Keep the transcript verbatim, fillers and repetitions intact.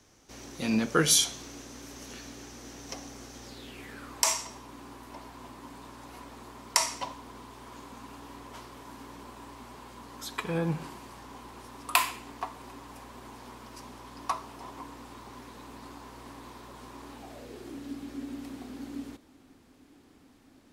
and nippers. Looks good.